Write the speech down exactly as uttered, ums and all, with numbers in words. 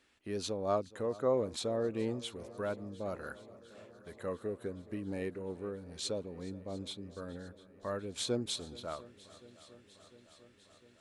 He is allowed cocoa and sardines with bread and butter. The cocoa can be made over an acetylene Bunsen burner, part of Simpson's out.